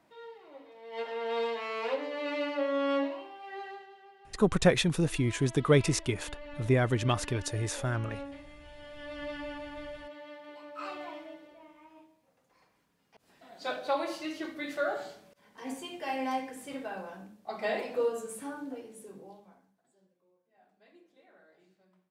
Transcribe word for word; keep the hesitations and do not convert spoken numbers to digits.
Physical protection for the future is the greatest gift of the average muscular to his family. So, so which did you prefer? I think I like silver one. Okay. Because the sound is warmer.